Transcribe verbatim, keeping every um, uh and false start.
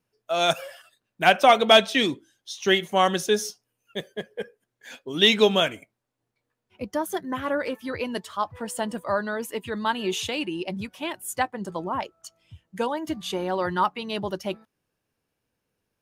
Uh, not talking about you, street pharmacists. Legal money. It doesn't matter if you're in the top percent of earners if your money is shady and you can't step into the light. Going to jail or not being able to take